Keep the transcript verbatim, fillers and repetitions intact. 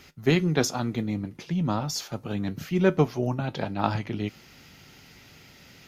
Wegen des angenehmen Klimas verbringen viele Bewohner der nahegelegenen